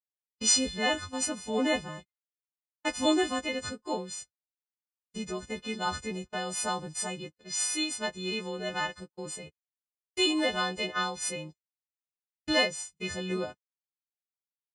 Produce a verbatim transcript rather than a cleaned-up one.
She drank was a Boneva. Het wonder wat het gekost. Die dochtertjie lachte en die vuil saam en sy weet precies wat hierdie wonderwerk gekost het. tien rand en elf sent. Plus die geloof.